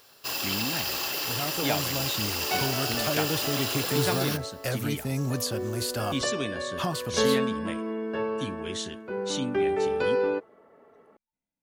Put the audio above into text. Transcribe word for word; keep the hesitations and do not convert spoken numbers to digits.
Without the ones like you, who work tirelessly to keep things running, everything would suddenly stop. Hospitals.